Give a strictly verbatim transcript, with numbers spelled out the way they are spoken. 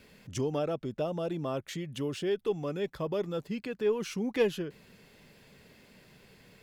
જો મારા પિતા મારી માર્કશીટ જોશે, તો મને ખબર નથી કે તેઓ શું કહેશે.